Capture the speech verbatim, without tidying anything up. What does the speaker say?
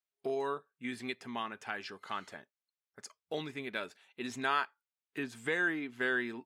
or using it to monetize your content. That's the only thing it does. It is not, it is very, very